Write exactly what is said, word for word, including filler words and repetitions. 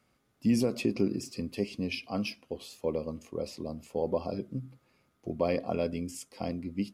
Dieser Titel ist den technisch anspruchsvolleren Wrestlern vorbehalten, wobei allerdings kein Gewicht